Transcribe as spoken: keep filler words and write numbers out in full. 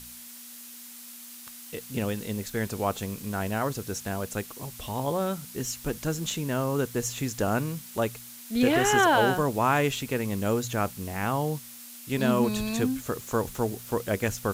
you know, in, in the experience of watching nine hours of this now, it's like, oh, Paula is, but doesn't she know that this she's done? Like, yeah. that this is over? Why is she getting a nose job now? You know, mm-hmm. to, to for, for, for, for, I guess, for